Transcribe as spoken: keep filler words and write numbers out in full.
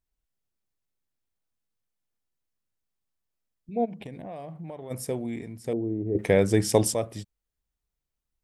ممكن اه مرة نسوي نسوي هيك زي صلصات.